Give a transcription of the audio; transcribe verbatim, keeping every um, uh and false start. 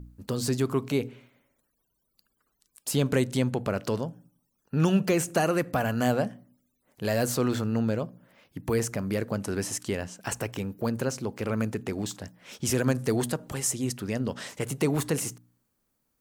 Entonces yo creo que siempre hay tiempo para todo. Nunca es tarde para nada. La edad solo es un número y puedes cambiar cuantas veces quieras hasta que encuentras lo que realmente te gusta. Y si realmente te gusta, puedes seguir estudiando. Si a ti te gusta el sistema